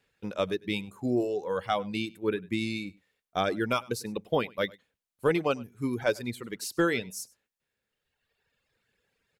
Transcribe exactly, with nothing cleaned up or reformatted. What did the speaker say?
of it being cool or how neat would it be, uh, you're not missing the point. Like, for anyone who has any sort of experience